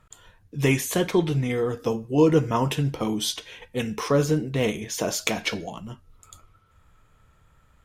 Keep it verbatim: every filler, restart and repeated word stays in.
They settled near the Wood Mountain Post in present-day Saskatchewan.